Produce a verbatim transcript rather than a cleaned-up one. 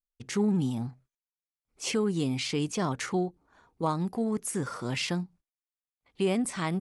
朱明。蚯蚓谁叫出？王姑自何生？莲残